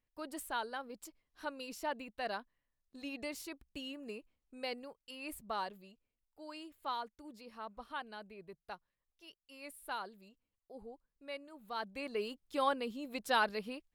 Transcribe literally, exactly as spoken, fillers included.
ਕੁੱਝ ਸਾਲਾਂ ਵਿੱਚ ਹਮੇਸ਼ਾ ਦੀ ਤਰ੍ਹਾਂ, ਲੀਡਰਸ਼ਿਪ ਟੀਮ ਨੇ ਮੈਨੂੰ ਇਸ ਬਾਰ ਵੀ ਕੋਈ ਫਾਲਤੂ ਜਿਹਾ ਬਹਾਨਾ ਦੇ ਦਿੱਤਾ ਕੀ ਇਸ ਸਾਲ ਵੀ ਉਹ ਮੈਨੂੰ ਵਾਧੇ ਲਈ ਕਿਉਂ ਨਹੀਂ ਵਿਚਾਰ ਰਹੇ।